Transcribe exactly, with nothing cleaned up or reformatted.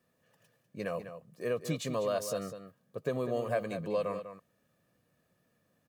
you know, it'll teach him a lesson, but then we won't have any blood on